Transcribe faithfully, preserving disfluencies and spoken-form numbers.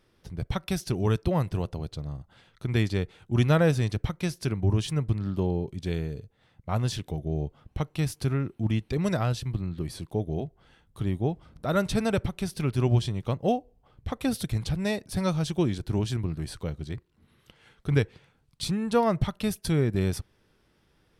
근데 팟캐스트를 오랫동안 들어왔다고 했잖아. 근데 이제 우리나라에서 이제 팟캐스트를 모르시는 분들도 이제 많으실 거고, 팟캐스트를 우리 때문에 아신 분들도 있을 거고, 그리고 다른 채널의 팟캐스트를 들어보시니까 어? 팟캐스트 괜찮네 생각하시고 이제 들어오시는 분들도 있을 거야, 그지? 근데 진정한 팟캐스트에 대해서